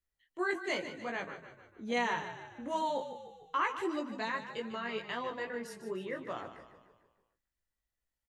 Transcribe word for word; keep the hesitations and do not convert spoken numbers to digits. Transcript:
For a thing, whatever. Yeah. Well, I can look back in my elementary school yearbook